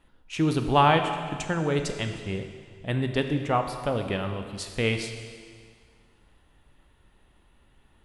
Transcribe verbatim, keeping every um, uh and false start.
She was obliged to turn away to empty it, and the deadly drops fell again on Loki's face.